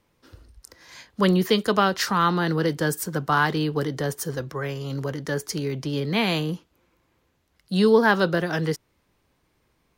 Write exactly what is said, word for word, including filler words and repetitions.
When you think about trauma and what it does to the body, what it does to the brain, what it does to your D N A, you will have a better understanding